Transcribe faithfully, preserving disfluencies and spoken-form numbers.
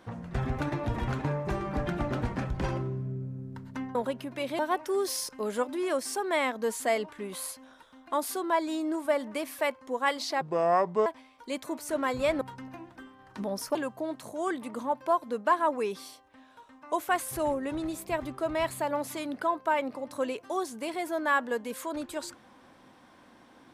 Récupéré à tous, aujourd'hui au sommaire de Sahel plus. En Somalie, nouvelle défaite pour Al-Shabaab. Les troupes somaliennes bonsoir le contrôle du grand port de Baraoué. Au Faso, le ministère du Commerce a lancé une campagne contre les hausses déraisonnables des fournitures